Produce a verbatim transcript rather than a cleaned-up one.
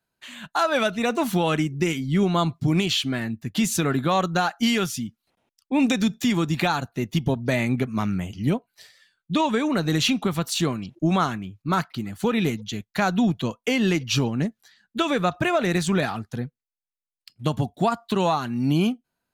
aveva tirato fuori The Human Punishment. Chi se lo ricorda? Io sì. Un deduttivo di carte tipo Bang, ma meglio, dove una delle cinque fazioni, umani, macchine, fuorilegge, caduto e legione, doveva prevalere sulle altre. Dopo quattro anni,